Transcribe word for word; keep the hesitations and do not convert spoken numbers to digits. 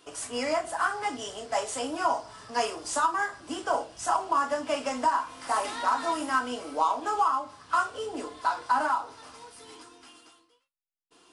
Experience ang naghihintay sa inyo ngayong summer dito sa Umagang Kay Ganda dahil gagawin naming wow na wow ang inyong tag-araw.